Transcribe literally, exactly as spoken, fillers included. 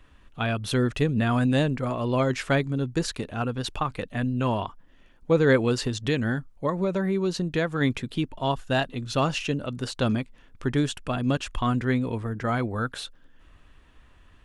I observed him now and then draw a large fragment of biscuit out of his pocket and gnaw, whether it was his dinner or whether he was endeavoring to keep off that exhaustion of the stomach produced by much pondering over dry works.